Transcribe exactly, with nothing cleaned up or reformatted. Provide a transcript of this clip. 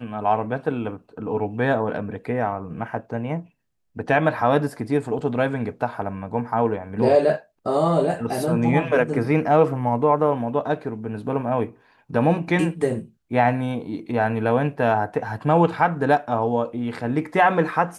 إن العربيات اللي بت... الأوروبية أو الأمريكية على الناحية التانية بتعمل حوادث كتير في الأوتو درايفنج بتاعها لما جم حاولوا لا يعملوها. لا اه لا، امان طبعا الصينيين جدا. مركزين قوي في الموضوع ده، والموضوع اكيوريت بالنسبه لهم قوي. ده ممكن جدا. يعني يعني لو انت هت... هتموت حد، لا هو يخليك تعمل حادثه